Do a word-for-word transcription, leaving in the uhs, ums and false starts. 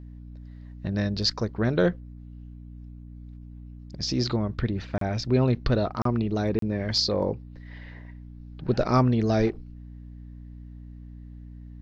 and then just click render. See, it's going pretty fast. We only put an Omni light in there, so with the Omni light